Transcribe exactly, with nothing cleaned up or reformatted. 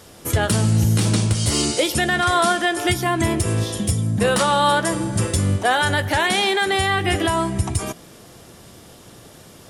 Ich bin ein ordentlicher Mensch geworden, daran hat keiner mehr geglaubt.